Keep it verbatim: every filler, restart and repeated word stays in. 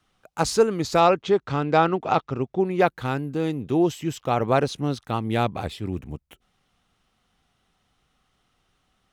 اصل مثال چھےٚ خانٛدانُک اکھ رُکُن یا خانٛدٲنی دوست یُس کارٕبارس منٛز کامیاب آسہِ روٗدمُت۔